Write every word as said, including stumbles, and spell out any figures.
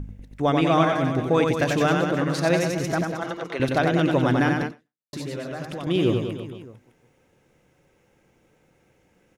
tu amigo ahora te empujó y te está ayudando, pero no sabes si te está empujando porque lo está viendo el comandante, si de verdad es tu amigo.